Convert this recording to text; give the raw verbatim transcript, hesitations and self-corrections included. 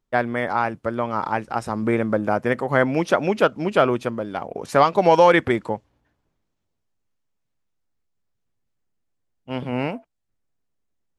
al, me- al perdón, a, al- a San Bill, en verdad. Tiene que coger mucha, mucha, mucha lucha, en verdad. Se van como dos horas y pico. Ujú.